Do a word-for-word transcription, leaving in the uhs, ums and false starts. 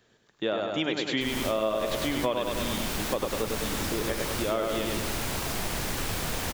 Yeah, Team Extreme, uh, Extreme found an E, we got the first E, so X T R E M.